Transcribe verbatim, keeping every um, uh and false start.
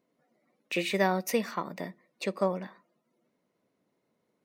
只知道最好的就够了。